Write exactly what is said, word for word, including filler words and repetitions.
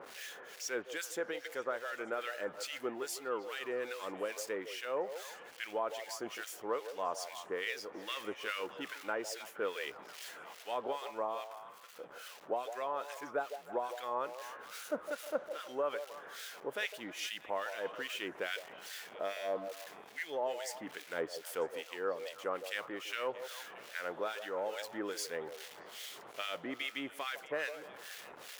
Says, just tipping because I heard another Antiguan listener write in on Wednesday's show. Been watching since your throat lozenge days. Love the show. Keep it nice and Philly. Wagwan, Rob. Wagwan. Is that rock on? Love it. Well, thank you, Sheephart. I appreciate that. Um, we will always keep it nice and filthy here on the John Campea Show, and I'm glad you'll always be listening. Uh, B B B five ten